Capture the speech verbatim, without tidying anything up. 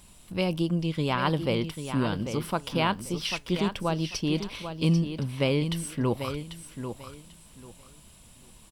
gegen die reale gegen Welt die reale führen. Welt so verkehrt führen. sich so Spiritualität, Spiritualität in Weltflucht. In Weltflucht.